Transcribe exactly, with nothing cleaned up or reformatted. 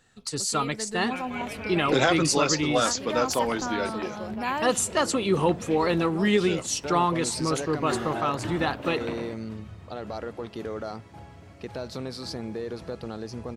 to some extent. You know, it happens less and less, but that's always the idea. That's that's what you hope for, and the really strongest, most robust profiles do that. But